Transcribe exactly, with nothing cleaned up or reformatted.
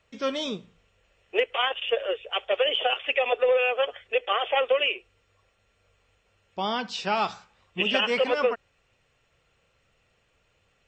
तो नहीं नहीं पांच अब पता नहीं शाख से क्या मतलब हो रहा है सर, नहीं पांच साल थोड़ी, पांच शाख मुझे देखना मतलब...